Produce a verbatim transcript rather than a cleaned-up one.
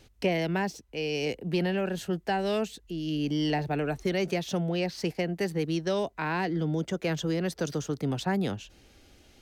que además eh, vienen los resultados y las valoraciones ya son muy exigentes debido a lo mucho que han subido en estos dos últimos años.